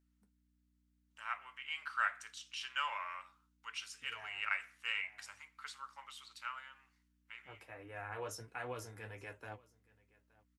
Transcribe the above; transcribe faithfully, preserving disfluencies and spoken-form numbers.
That would be incorrect. It's Genoa, which is Italy, yeah. I think. Because I think Christopher Columbus was Italian. Maybe. Okay, yeah, I wasn't. I wasn't gonna get that.